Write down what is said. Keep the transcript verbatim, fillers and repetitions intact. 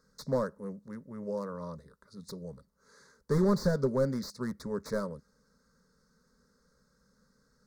smart when we, we want her on here because it's a woman. They once had the Wendy's three-tour challenge.